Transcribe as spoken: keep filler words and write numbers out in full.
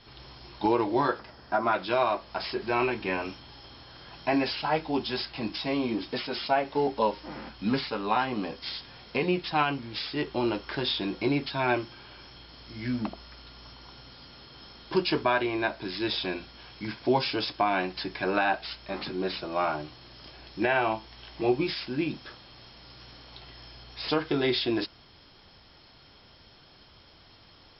Go to work. At my job, I sit down again. And the cycle just continues. It's a cycle of misalignments. Anytime you sit on a cushion, anytime you put your body in that position, you force your spine to collapse and to misalign. Now, when we sleep, circulation is